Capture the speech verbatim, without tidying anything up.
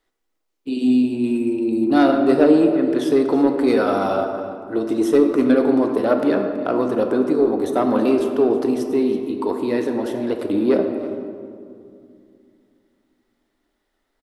Y nada, desde ahí empecé como que a... Lo utilicé primero como terapia, algo terapéutico, como que estaba molesto o triste y, y cogía esa emoción y la escribía.